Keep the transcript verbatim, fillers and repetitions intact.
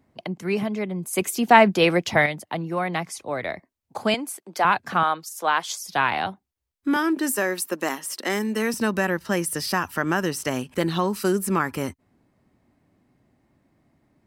and three sixty-five day returns on your next order. Quince.com slash style. Mom deserves the best, and there's no better place to shop for Mother's Day than Whole Foods Market.